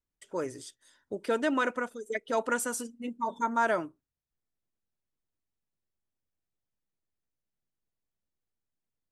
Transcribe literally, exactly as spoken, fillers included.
coisas. O que eu demoro para fazer aqui é o processo de limpar o camarão.